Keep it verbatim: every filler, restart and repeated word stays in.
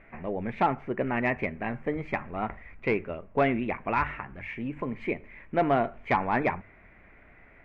那我们上次跟大家简单分享了这个关于亚伯拉罕的十一奉献。那么讲完亚